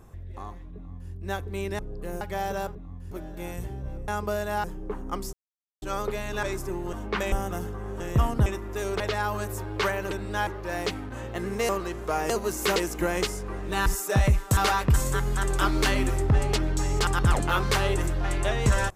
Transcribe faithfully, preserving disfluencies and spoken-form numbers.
Uh, knock me down, I got up again. Down, but I, I'm strong and I used to win. Man, I don't know it through that now it's a brand new night day. And it only by it was His grace. Now say how I, I, I, I made it. I, I, I made it.